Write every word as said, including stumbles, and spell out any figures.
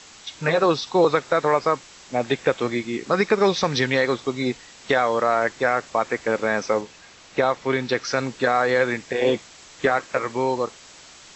नहीं तो उसको हो सकता है थोड़ा सा दिक्कत होगी कि ना दिक्कत का तो समझ नहीं आएगा उसको कि क्या हो रहा है, क्या बातें कर रहे हैं सब, क्या फुल इंजेक्शन, क्या एयर इनटेक, क्या टर्बो और